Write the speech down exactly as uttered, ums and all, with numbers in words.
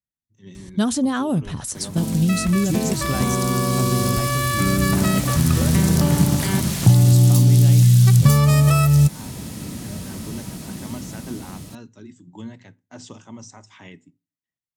Not an hour passes without bringing some new evidence. أنا باقول لك أنا خمس ساعات اللي قعدتها على الطريق في الجونة كانت أسوأ خمس ساعات في حياتي.